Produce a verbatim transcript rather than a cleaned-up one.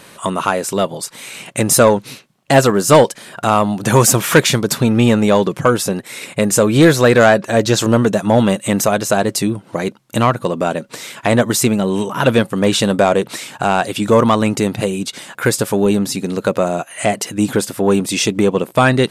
on the highest levels. And so as a result, um, there was some friction between me and the older person. And so years later, I, I just remembered that moment. And so I decided to write an article about it. I ended up receiving a lot of information about it. Uh, if you go to my LinkedIn page, Christopher Williams, you can look up uh, at the Christopher Williams. You should be able to find it.